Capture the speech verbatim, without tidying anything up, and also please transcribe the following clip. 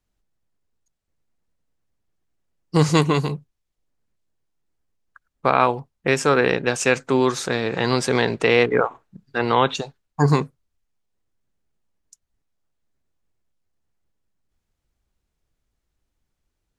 Wow, eso de, de hacer tours eh, en un cementerio de noche.